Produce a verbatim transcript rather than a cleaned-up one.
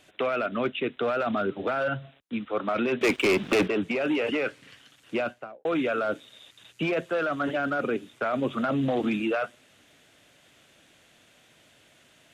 toda la noche, toda la madrugada, informarles de que desde el día de ayer y hasta hoy a las siete de la mañana registrábamos una movilidad